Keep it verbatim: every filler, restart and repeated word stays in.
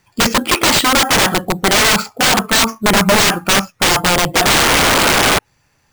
y suplica ayuda para recuperar los cuerpos de los muertos para poder enterrarlos.